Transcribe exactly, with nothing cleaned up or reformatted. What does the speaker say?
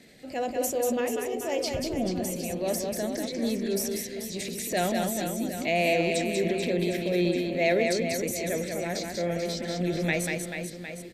aquela pessoa mais eclética do mundo, assim. Eu gosto tanto de livros de ficção, assim. É, o último livro que eu li foi Verity, não sei se você já ouviu falar, acho que provavelmente não é um livro mais